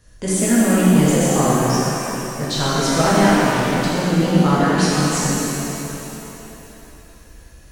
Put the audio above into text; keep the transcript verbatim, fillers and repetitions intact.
The ceremony is as follows. The child is brought out and given to a living father responsible.